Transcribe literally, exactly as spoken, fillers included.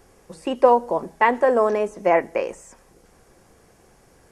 Osito con pantalones verdes.